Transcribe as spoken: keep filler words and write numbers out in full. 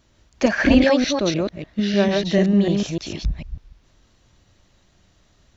Ты охренел, что ли? Жажда мести.